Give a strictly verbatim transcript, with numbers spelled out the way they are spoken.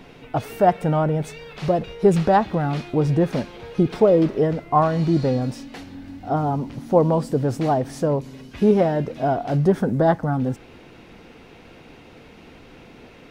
affect an audience, but his background was different. He played in R and B bands um, for most of his life, so he had uh, a different background than